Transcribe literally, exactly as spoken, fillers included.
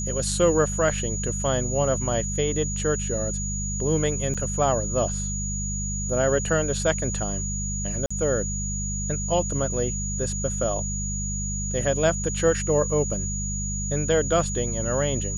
It was so refreshing to find one of my faded churchyards blooming into flower thus, that I returned a second time, and a third, and ultimately this befell. They had left the church door open, in their dusting and arranging,